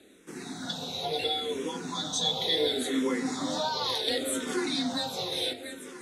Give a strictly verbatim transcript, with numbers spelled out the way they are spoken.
At about one point two kilos in weight. Wow, that's pretty impressive.